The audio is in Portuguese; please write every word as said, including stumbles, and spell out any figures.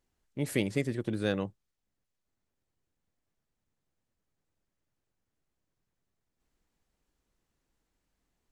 Enfim, você entende o que eu tô dizendo.